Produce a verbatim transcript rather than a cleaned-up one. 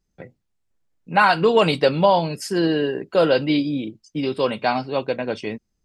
对，那如果你的梦是个人利益，例如说你刚刚说要跟那个学